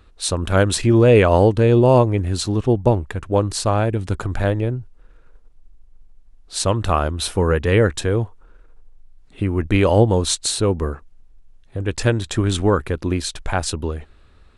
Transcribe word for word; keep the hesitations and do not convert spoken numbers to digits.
Sometimes he lay all day long in his little bunk at one side of the companion. Sometimes, for a day or two, he would be almost sober, and attend to his work at least passably.